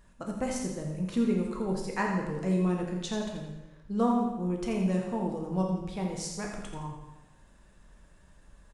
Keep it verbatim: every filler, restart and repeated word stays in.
but the best of them, including of course the admirable A minor concerto, long will retain their hold on the modern pianist's repertoire.